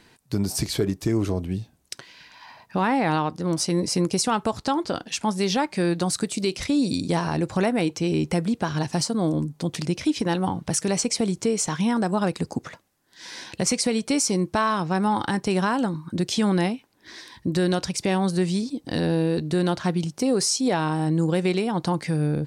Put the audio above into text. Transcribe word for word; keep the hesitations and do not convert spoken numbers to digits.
de notre sexualité aujourd'hui ? Ouais, alors bon, c'est une, c'est une question importante. Je pense déjà que dans ce que tu décris, il y a, le problème a été établi par la façon dont, dont tu le décris finalement. Parce que la sexualité, ça n'a rien à voir avec le couple. La sexualité, c'est une part vraiment intégrale de qui on est, de notre expérience de vie, euh, de notre habilité aussi à nous révéler en tant que